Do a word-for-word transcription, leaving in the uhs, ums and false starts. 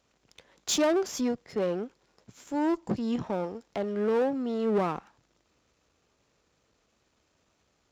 Cheong Siew Keong, Foo Kwee Horng and Lou Mee Wah.